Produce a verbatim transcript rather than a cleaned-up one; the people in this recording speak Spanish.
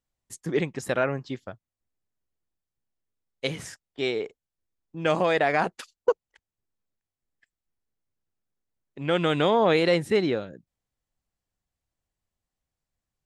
tuvieran que cerrar un chifa. Es que no era gato. No, no, no, era en serio.